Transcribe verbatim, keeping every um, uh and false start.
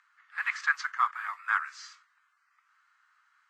Et extensa carpe alnaris.